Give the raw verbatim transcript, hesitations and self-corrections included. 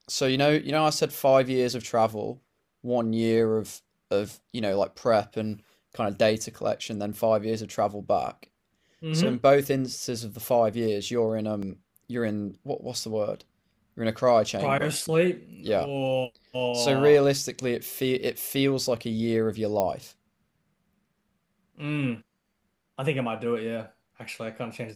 So, you know, you know, I said five years of travel, one year of, of, you know, like prep and kind of data collection, then five years of travel back. Mm-hmm. So in both instances of the five years, you're in, um, you're in, what, what's the word? You're in a cryo chamber. Cryo sleep. Yeah. Or, or... So realistically, it fe- it feels like a year of your life. Mm. I think I might do it. Yeah. Actually, I can't change